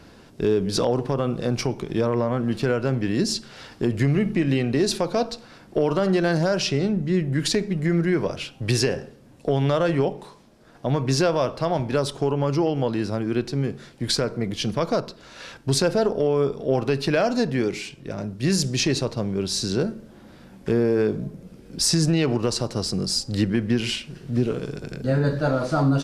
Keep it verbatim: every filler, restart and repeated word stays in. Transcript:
Biz Avrupa'dan en çok yararlanan ülkelerden biriyiz. Gümrük birliğindeyiz fakat oradan gelen her şeyin bir yüksek bir gümrüğü var bize. Onlara yok ama bize var. Tamam, biraz korumacı olmalıyız hani üretimi yükseltmek için fakat bu sefer o oradakiler de diyor yani biz bir şey satamıyoruz size. Ee, siz niye burada satasınız gibi bir bir devletler arası anlaşma